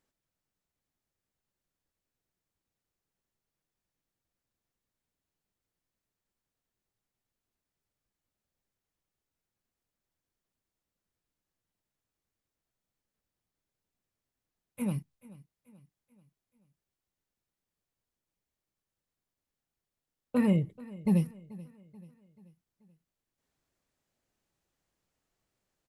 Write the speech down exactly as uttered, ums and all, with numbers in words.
Evet, evet, evet, evet, evet. Evet, evet, evet, evet, evet, evet, evet.